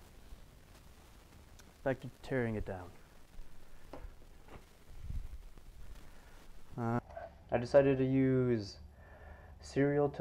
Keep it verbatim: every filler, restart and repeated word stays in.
back to tearing it down. Uh, I decided to use cereal